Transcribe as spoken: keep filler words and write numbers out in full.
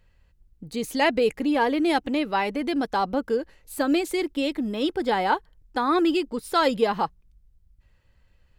जिसलै बेकरी आह्‌ले ने अपने वायदे दे मताबक समें सिर केक नेईं पजाया तां मिगी गुस्सा आई गेआ हा।